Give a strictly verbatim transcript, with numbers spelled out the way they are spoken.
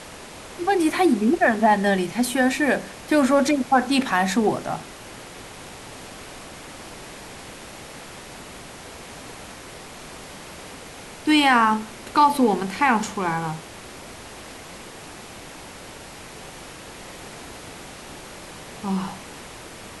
问题他一个人在那里，他宣誓就是说这块地盘是我的。对呀，告诉我们太阳出来了。啊。